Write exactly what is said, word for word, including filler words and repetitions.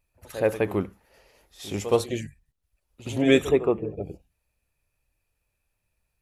Très très cool. Je, je pense que je, je m'y mettrai quand on